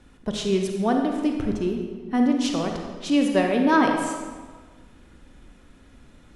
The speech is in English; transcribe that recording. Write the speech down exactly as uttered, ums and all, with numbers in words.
But she is wonderfully pretty, and in short, she is very nice.